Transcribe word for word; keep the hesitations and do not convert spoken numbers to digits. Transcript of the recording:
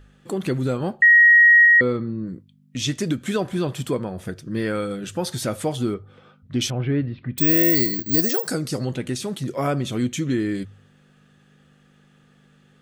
compte qu'à bout d'un moment, euh, j'étais de plus en plus dans le tutoiement en fait. Mais euh, je pense que c'est à force de d'échanger, discuter. Il y a des gens quand même qui remontent la question, qui disent ah mais sur YouTube les